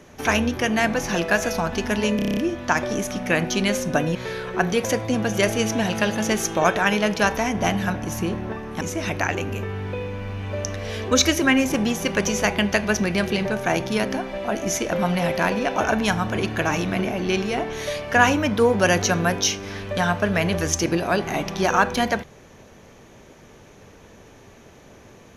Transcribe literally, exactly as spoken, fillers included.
Fry नहीं करना है, बस हल्का सा सौते कर लेंगे ताकि इसकी क्रंचीनेस बनी। अब देख सकते हैं बस जैसे इसमें हल्का हल्का सा स्पॉट आने लग जाता है, देन हम इसे इसे हटा लेंगे। मुश्किल से मैंने इसे बीस से पच्चीस सेकंड तक बस मीडियम फ्लेम पर फ्राई किया था और इसे अब हमने हटा लिया। और अब यहाँ पर एक कढ़ाई मैंने ले लिया है। कढ़ाई में दो बड़ा चम्मच यहाँ पर मैंने वेजिटेबल ऑयल ऐड किया। आप चाहें तब